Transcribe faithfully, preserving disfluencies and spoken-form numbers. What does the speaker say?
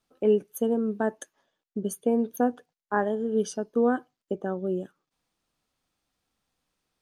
eltzeren bat besteentzat haragi gisatua eta ogia.